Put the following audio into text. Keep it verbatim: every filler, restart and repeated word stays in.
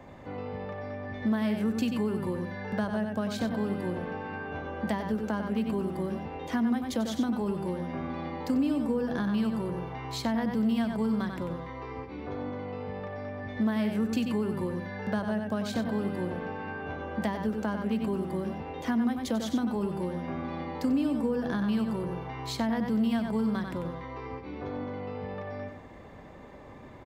মায়ের রুটি গোল গোল, বাবার পয়সা গোল গোল, দাদুর পাগড়ি গোল গোল, ঠাম্মার চশমা গোল গোল, তুমিও গোল আমিও গোল, সারা দুনিয়া গোল মাটোল। মায়ের রুটি গোল গোল, বাবার পয়সা গোল গোল, দাদুর পাগড়ি গোল গোল, ঠাম্মার চশমা গোল গোল, তুমিও গোল আমিও গোল, সারা দুনিয়া গোল মাটোল।